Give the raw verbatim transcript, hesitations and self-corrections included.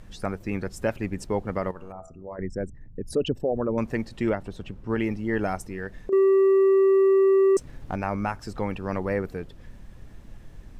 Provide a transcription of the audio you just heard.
just on a theme that's definitely been spoken about over the last little while. He says, it's such a Formula One thing to do after such a brilliant year last year. And now Max is going to run away with it.